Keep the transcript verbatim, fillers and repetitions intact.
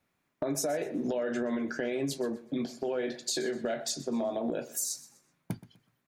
On site, large Roman cranes were employed to erect the monoliths.